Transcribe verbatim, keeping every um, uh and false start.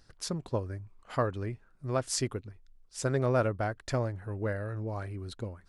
some clothing, hurriedly, and left secretly, sending a letter back telling her where and why he was going.